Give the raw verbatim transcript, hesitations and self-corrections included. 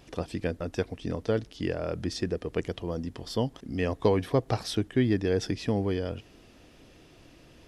Le trafic intercontinental qui a baissé d'à peu près quatre-vingt-dix pour cent, mais encore une fois parce qu'il y a des restrictions au voyage.